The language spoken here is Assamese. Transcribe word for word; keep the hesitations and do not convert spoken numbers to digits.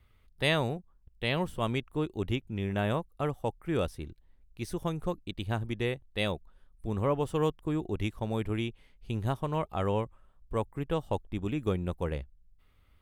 তেওঁ তেওঁৰ স্বামীতকৈ অধিক নিৰ্ণায়ক আৰু সক্ৰিয় আছিল; কিছু সংখ্যক ইতিহাসবিদে তেওঁক পোন্ধৰ বছৰতকৈও অধিক সময় ধৰি সিংহাসনৰ আঁৰৰ প্ৰকৃত শক্তি বুলি গণ্য কৰে।